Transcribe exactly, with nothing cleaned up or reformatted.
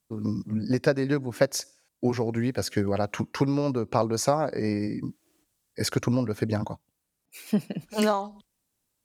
hem, l'état des lieux que vous faites aujourd'hui, parce que voilà, tout tout le monde parle de ça et est-ce que tout le monde le fait bien, quoi? Non.